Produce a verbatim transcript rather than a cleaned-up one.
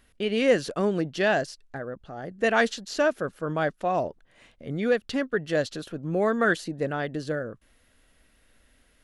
"It is only just," I replied, "that I should suffer for my fault, and you have tempered justice with more mercy than I deserve."